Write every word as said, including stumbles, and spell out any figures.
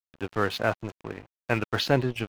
diverse ethnically, and the percentage of